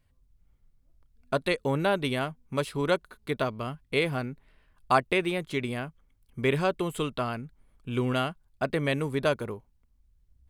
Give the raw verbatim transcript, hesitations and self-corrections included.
ਅਤੇ ਉਨ੍ਹਾਂ ਦੀਆਂ ਮਸ਼ਹੂਰਕ ਕਿਤਾਬਾਂ ਇਹ ਹਨ ਆਟੇ ਦੀਆਂ ਚਿੜੀਆਂ, ਬਿਰਹਾ ਤੂੰ ਸੁਲਤਾਨ, ਲੂਣਾ ਅਤੇ ਮੈਨੂੰ ਵਿਦਾ ਕਰੋ।